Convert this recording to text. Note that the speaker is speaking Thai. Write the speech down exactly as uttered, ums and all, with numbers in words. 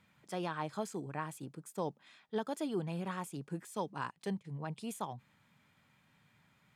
จะย้ายเข้าสู่ราศีพฤษภแล้วก็จะอยู่ในราศีพฤษภอ่ะจนถึงวันที่สอง